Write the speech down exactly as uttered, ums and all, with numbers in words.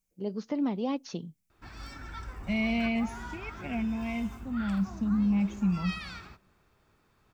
¿Le gusta el mariachi? Eh, sí, pero no es como su máximo.